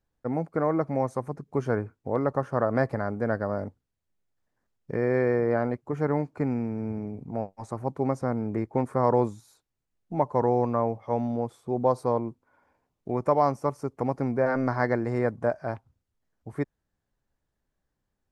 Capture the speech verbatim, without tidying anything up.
ممكن اقول لك مواصفات الكشري واقول لك اشهر اماكن عندنا كمان. إيه يعني الكشري ممكن مواصفاته مثلا بيكون فيها رز ومكرونة وحمص وبصل، وطبعا صلصة الطماطم دي اهم حاجة اللي هي الدقة. وفي